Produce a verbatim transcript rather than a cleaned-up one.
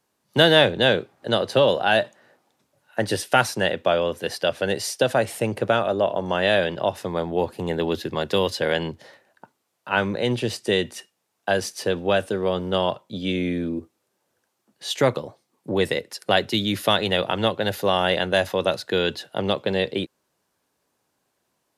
No, no, no, not at all. I, I'm just fascinated by all of this stuff. And it's stuff I think about a lot on my own, often when walking in the woods with my daughter. And I'm interested as to whether or not you struggle with it. Like, do you find, you know, I'm not going to fly and therefore that's good. I'm not going to eat